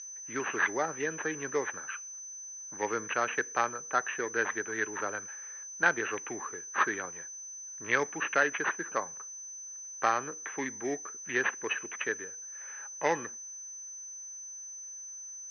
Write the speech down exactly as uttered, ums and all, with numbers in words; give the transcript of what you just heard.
już zła więcej nie doznasz. W owym czasie Pan tak się odezwie do Jeruzalem: nabierz otuchy, Syjonie, nie opuszczajcie swych rąk. Pan, Twój Bóg, jest pośród Ciebie. On